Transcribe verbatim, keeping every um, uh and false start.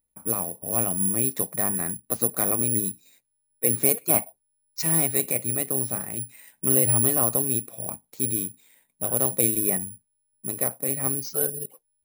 เราเพราะว่าเราไม่จบด้านนั้น ประสบการณ์เราไม่มีเป็นเฟสแกดใช่เฟสแกดที่ไม่ตรงสายมันเลยทำให้เราต้องมีพอร์ตที่ดีเราก็ต้องไปเรียนเหมือนกับไปทำเซอร์